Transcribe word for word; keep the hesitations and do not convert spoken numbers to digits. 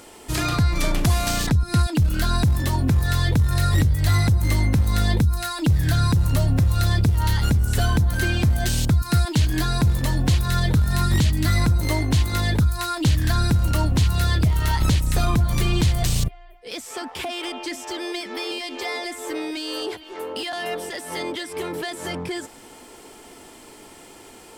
Just confess it, cause